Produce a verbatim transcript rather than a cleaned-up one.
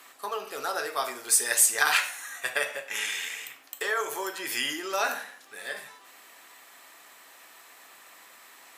Como eu não tenho nada a ver com a vida do C S A, eu vou de vila, né?